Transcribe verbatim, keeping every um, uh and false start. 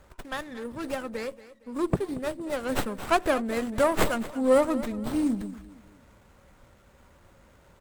Batman le regardait, repris d'une admiration fraternelle, dans un coureur de guilledou.